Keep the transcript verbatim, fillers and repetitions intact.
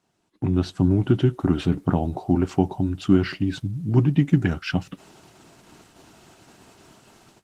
Um das vermutete größere Braunkohlevorkommen zu erschließen, wurde die Gewerkschaft